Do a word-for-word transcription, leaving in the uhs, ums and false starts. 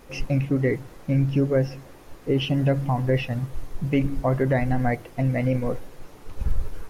Projects included Incubus, Asian Duck Foundation, Big Auto Dynamite and many more.